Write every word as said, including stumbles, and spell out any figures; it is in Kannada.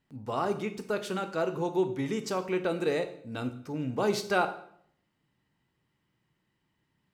ಬಾಯ್ಗಿಟ್ಟ ತಕ್ಷಣ ಕರ್ಗ್ಹೋಗೋ ಬಿಳಿ ಚಾಕ್ಲೇಟ್ ಅಂದ್ರೆ ನಂಗ್ ತುಂಬಾ ಇಷ್ಟ.